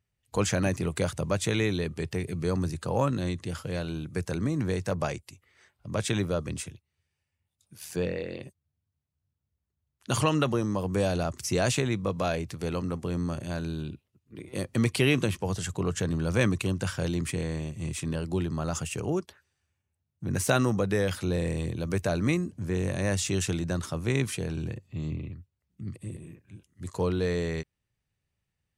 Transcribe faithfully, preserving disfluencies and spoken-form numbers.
כל שנה הייתי לוקח את הבת שלי לבית, ביום הזיכרון, הייתי אחראי על בית אלמין, והייתה ביתי. הבת שלי והבן שלי. ואנחנו לא מדברים הרבה על הפציעה שלי בבית, ולא מדברים על... הם מכירים את המשפחות השכולות שאני מלווה, הם מכירים את החיילים ש... שנהרגו למהלך השירות, ונסענו בדרך לבית האלמין, והיה שיר של עידן חביב, של מכל